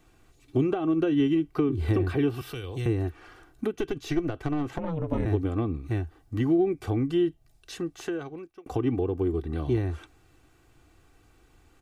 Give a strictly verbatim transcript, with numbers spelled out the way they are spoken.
온다 안 온다 얘기 그 좀 예. 갈렸었어요. 예. 예. 근데 어쨌든 지금 나타나는 상황으로만 예. 보면은 예. 미국은 경기 침체하고는 좀 거리 멀어 보이거든요. 예.